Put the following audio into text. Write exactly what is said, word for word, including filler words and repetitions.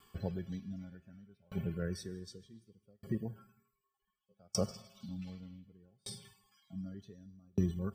public meeting in Letterkenny to talk about very serious issues that affect people. But that's it, no more than anybody else. I'm now to end my day's work.